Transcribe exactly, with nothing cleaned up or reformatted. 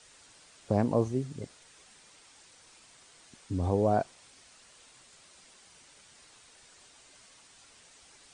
فاهم قصدي؟ ما هو